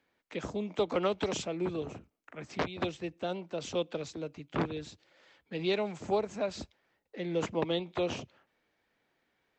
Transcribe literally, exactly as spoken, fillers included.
que junto con otros saludos recibidos de tantas otras latitudes me dieron fuerzas en los momentos